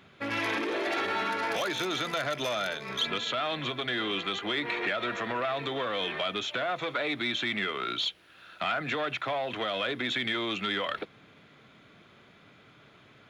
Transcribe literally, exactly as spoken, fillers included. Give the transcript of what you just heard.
Voices in the headlines. The sounds of the news this week, gathered from around the world by the staff of A B C News. I'm George Caldwell, A B C News, New York.